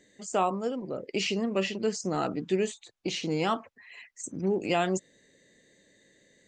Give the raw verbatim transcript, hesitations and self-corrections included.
anlarım da işinin başındasın abi. Dürüst işini yap. Bu yani